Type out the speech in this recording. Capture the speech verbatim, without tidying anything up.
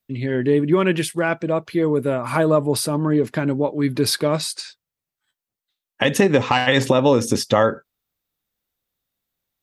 here. David, you want to just wrap it up here with a high level summary of kind of what we've discussed? I'd say the highest level is to start